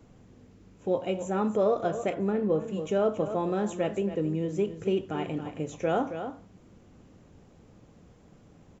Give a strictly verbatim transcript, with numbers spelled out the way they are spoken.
For example, a segment will feature performers rapping to music played by an orchestra